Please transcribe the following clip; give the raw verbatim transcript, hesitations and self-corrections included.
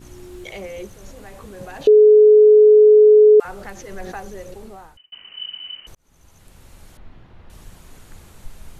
É, então você vai comer baixo. Lá no caso você vai fazer por lá.